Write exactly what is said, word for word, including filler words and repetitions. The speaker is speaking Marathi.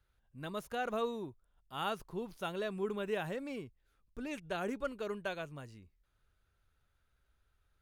नमस्कार भाऊ. आज खूप चांगल्या मूडमध्ये आहे मी. प्लीज दाढी पण करून टाक आज माझी.